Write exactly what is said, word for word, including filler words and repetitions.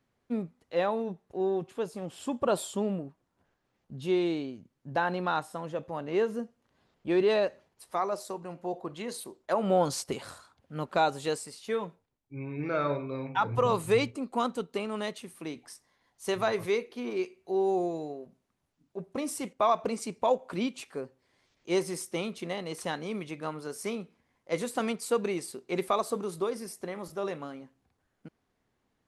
É o, o tipo assim, um suprassumo de da animação japonesa. E eu iria fala sobre um pouco disso. É o Monster. No caso, já assistiu? Não, não. Aproveita enquanto tem no Netflix. Você vai ver que o, o principal, a principal crítica existente, né, nesse anime, digamos assim, é justamente sobre isso. Ele fala sobre os dois extremos da Alemanha.